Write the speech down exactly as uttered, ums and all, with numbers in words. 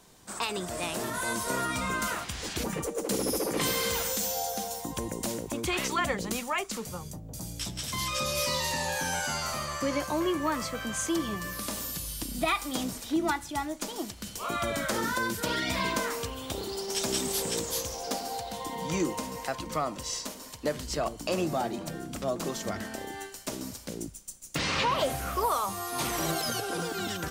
anything. He takes letters and he writes with them. We're the only ones who can see him. That means he wants you on the team. You have to promise never to tell anybody about Ghost Rider. Hey, cool.